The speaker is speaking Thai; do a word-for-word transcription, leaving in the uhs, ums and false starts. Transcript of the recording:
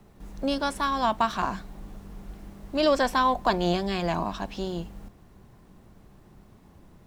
นี่ก็เศร้าแล้วปะคะไม่รู้จะเศร้ากว่านี้ยังไงแล้วอะค่ะพี่